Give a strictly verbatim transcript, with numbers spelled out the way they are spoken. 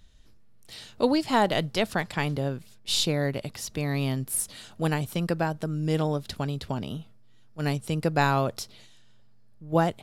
Well, we've had a different kind of shared experience when I think about the middle of twenty twenty, when I think about what